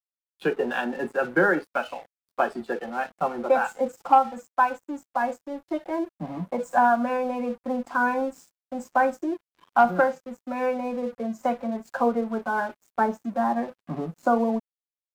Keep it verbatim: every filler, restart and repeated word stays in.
chicken, and it's a very special spicy chicken, right? Tell me about it's, that. It's called the spicy spicy chicken. Mm-hmm. It's uh, marinated three times in spicy. Uh, mm-hmm. First, it's marinated, then second, it's coated with our spicy batter. Mm-hmm. So when we